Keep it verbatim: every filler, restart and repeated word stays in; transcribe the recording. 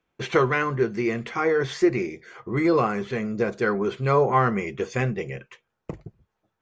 surrounded the entire city, realizing that there was no army defending it.